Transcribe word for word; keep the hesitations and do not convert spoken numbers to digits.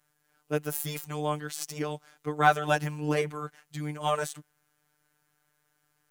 Let the thief no longer steal, but rather let him labor, doing honest